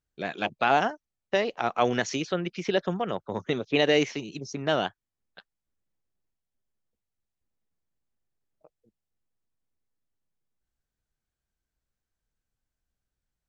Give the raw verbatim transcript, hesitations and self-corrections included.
La, la espada, ¿cachai? A- aún así son difíciles estos monos. Como, imagínate ahí sin, ir sin nada.